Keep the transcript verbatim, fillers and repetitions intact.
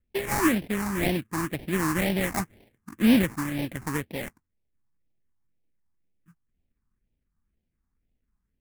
なんでそういうのやるってなんかすごい意外で、あ、いいですね、なんかすべて。